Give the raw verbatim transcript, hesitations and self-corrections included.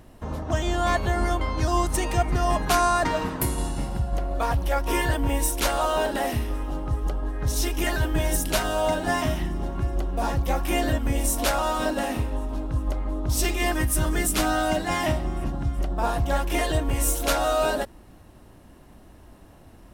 When you at the room, you think of no other. Bad girl killing me slowly. She killing me slowly. Bad girl killing me slowly. She give it to me slowly. Bad girl killing me slowly.